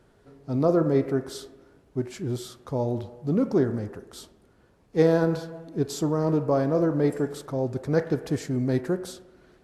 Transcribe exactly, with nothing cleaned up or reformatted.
another matrix which is called the nuclear matrix. And it's surrounded by another matrix called the connective tissue matrix.